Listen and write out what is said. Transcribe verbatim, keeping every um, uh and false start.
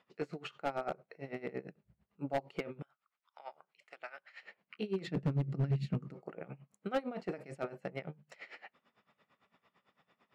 z łóżka yy, bokiem, o i tyle. I żeby nie podnosić nóg do góry. No i macie takie zalecenie.